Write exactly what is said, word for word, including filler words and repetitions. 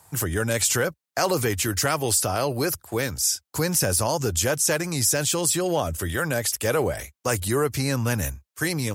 For your next trip, elevate your travel style with Quince. Quince has all the jet-setting essentials you'll want for your next getaway, like European linen, premium